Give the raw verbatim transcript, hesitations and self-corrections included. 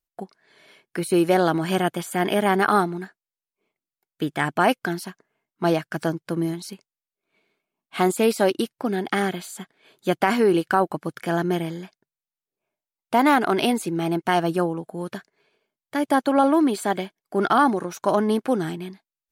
Kakku, kysyi Vellamo herätessään eräänä aamuna. Pitää paikkansa, majakkatonttu myönsi. Hän seisoi ikkunan ääressä ja tähyili kaukoputkella merelle. Tänään on ensimmäinen päivä joulukuuta. Taitaa tulla lumisade, kun aamurusko on niin punainen.